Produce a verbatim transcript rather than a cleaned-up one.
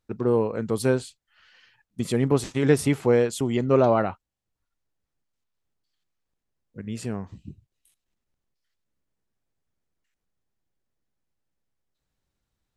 pero entonces Misión Imposible sí fue subiendo la vara. Buenísimo.